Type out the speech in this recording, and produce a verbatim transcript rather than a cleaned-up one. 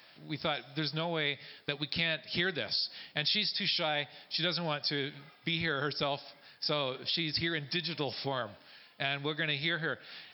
we thought, there's no way that we can't hear this. And she's too shy. She doesn't want to be here herself. So she's here in digital form. And we're going to hear her.